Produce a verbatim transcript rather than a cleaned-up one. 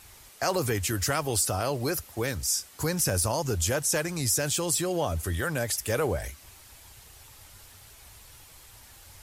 Elevate your travel style with Quince. Quince has all the jet-setting essentials you'll want for your next getaway.